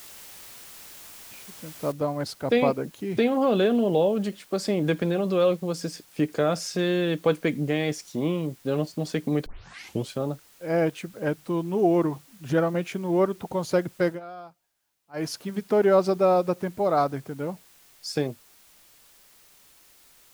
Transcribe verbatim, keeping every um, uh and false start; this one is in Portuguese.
Deixa eu tentar dar uma escapada tem, aqui. Tem um rolê no LoL de que, tipo assim, dependendo do elo que você ficar, você pode ganhar skin. Eu não, não sei como muito funciona. É, tipo, é tu no ouro. Geralmente no ouro tu consegue pegar a skin vitoriosa da, da temporada, entendeu? Sim.